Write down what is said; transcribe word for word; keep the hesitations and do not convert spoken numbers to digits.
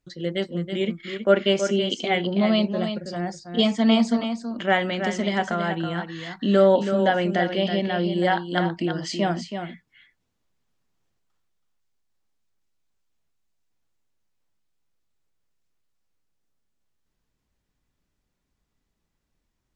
imposibles de cumplir, porque si en algún momento las personas piensan eso, realmente se les acabaría lo fundamental que es en la vida la motivación.